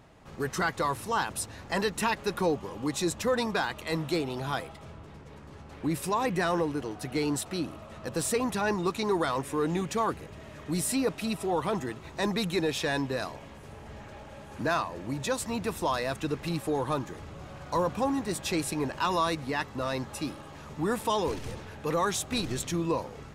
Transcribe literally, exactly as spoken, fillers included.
Retract our flaps and attack the Cobra, which is turning back and gaining height. We fly down a little to gain speed, at the same time looking around for a new target. We see a P four hundred and begin a chandelle. Now, we just need to fly after the P four hundred. Our opponent is chasing an Allied Yak nine T. We're following him, but our speed is too low.